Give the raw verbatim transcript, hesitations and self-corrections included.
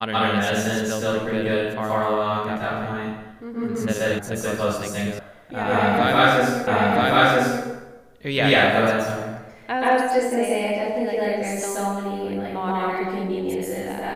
Modern Human is still pretty good, far along at that point. Mm-hmm. Instead of it's the closest thing. Yeah, yeah, go ahead, sorry. I was just going to say, I feel like there's so many like modern conveniences that